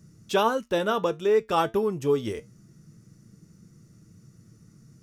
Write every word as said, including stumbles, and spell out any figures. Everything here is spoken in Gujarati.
ચાલ તેના બદલે કાર્ટૂન જોઈએ